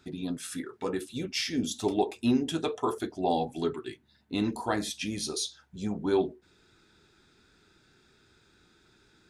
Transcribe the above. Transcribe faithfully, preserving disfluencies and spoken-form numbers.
pity and fear. But if you choose to look into the perfect law of liberty in Christ Jesus, you will